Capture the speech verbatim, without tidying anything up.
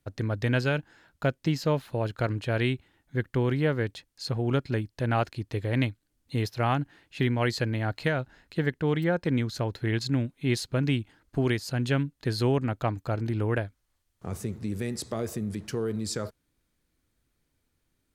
ਅਤੇ ਮੱਦੇਨਜ਼ਰ ਇਕੱਤੀ ਸੌ ਫੌਜ ਕਰਮਚਾਰੀ ਵਿਕਟੋਰੀਆ ਵਿੱਚ ਸਹੂਲਤ ਲਈ ਤੈਨਾਤ ਕੀਤੇ ਗਏ ਨੇ। ਇਸ ਦੌਰਾਨ ਸ਼੍ਰੀ ਮੋਰੀਸਨ ਨੇ ਆਖਿਆ ਕਿ ਵਿਕਟੋਰੀਆ ਅਤੇ ਨਿਊ ਸਾਊਥ ਵੇਲਜ਼ ਨੂੰ ਇਸ ਸੰਬੰਧੀ ਪੂਰੇ ਸੰਜਮ ਅਤੇ ਜ਼ੋਰ ਨਾਲ ਕੰਮ ਕਰਨ ਦੀ ਲੋੜ ਹੈ। I think the events both in Victoria and New South